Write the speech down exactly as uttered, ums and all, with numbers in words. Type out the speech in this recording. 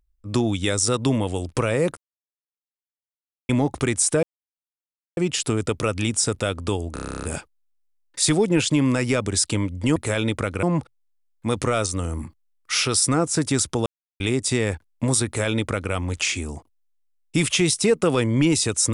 Ду я задумывал проект и мог представить, что это продлится так долго. Сегодняшним ноябрьским днем музыкальной программы мы празднуем шестнадцатилетие музыкальной программы Chill. И в честь этого месяц